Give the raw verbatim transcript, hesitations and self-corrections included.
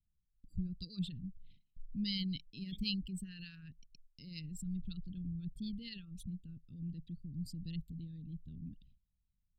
sju åtta år sedan. Men jag tänker så här, eh, som vi pratade om i våra tidigare avsnitt om depression, så berättade jag ju lite om